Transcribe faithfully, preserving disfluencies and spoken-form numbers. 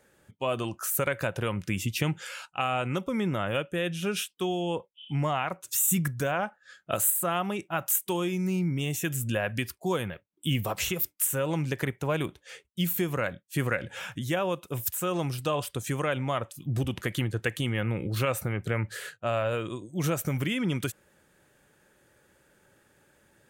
падал к сорока трём тысячам. А напоминаю, опять же, что март всегда самый отстойный месяц для биткоина. И вообще в целом для криптовалют. И февраль, февраль. Я вот в целом ждал, что февраль-март будут какими-то такими, ну, ужасными, прям э, ужасным временем. То есть